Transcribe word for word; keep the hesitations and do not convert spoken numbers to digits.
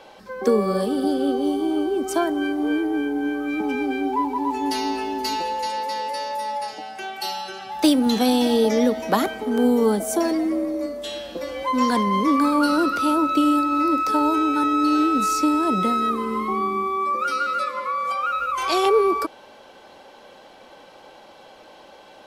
tuổi xuân. Tìm về lục bát mùa xuân, ngẩn ngơ theo tiếng thơ ngân giữa đời. Em